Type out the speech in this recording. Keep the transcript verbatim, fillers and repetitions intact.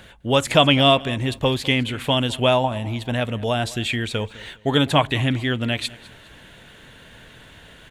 what's coming up, and his post games are fun as well, and he's been having a blast this year. So we're going to talk to him here the next